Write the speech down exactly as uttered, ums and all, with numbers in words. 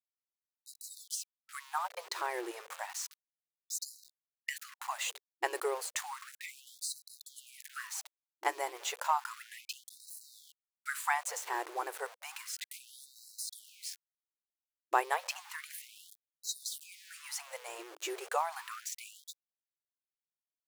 You were not entirely impressed. Ethel pushed, and the girls toured with Paris, West, and then in Chicago in nineteen eighty, where Frances had one of her biggest years. By nineteen thirty-three, she was usually using the name Judy Garland on stage.